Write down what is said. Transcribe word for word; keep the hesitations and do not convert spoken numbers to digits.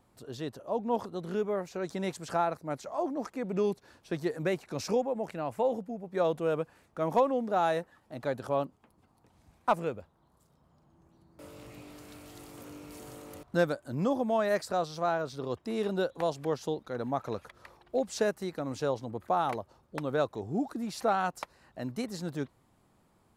Er zit ook nog dat rubber, zodat je niks beschadigt. Maar het is ook nog een keer bedoeld, zodat je een beetje kan schrobben. Mocht je nou een vogelpoep op je auto hebben, kan je hem gewoon omdraaien en kan je het er gewoon afrubben. Dan hebben we nog een mooie extra accessoire, dat is de roterende wasborstel. Kan je er makkelijk opzetten. Je kan hem zelfs nog bepalen onder welke hoek die staat. En dit is natuurlijk